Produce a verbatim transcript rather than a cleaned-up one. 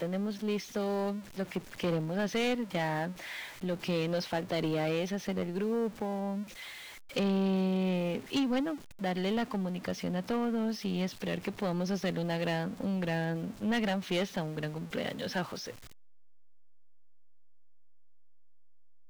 tenemos listo lo que queremos hacer, ya lo que nos faltaría es hacer el grupo, eh, y bueno, darle la comunicación a todos y esperar que podamos hacer una gran, un gran, una gran fiesta, un gran cumpleaños a José.